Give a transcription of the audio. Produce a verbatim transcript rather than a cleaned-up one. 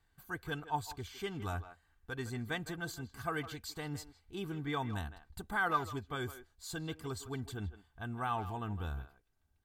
African Oskar Schindler, but his inventiveness and courage extends even beyond that, to parallels with both Sir Nicholas Winton and Raoul Wallenberg.